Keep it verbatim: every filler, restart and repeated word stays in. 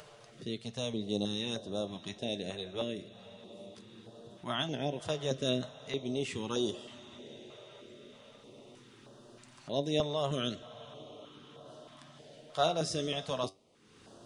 في كتاب الجنايات باب قتال أهل البغي. وعن عرفجة ابن شريح رضي الله عنه قال سمعت رسول